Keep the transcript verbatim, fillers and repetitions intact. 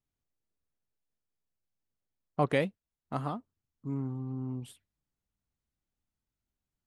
Ok. Ajá. Mm,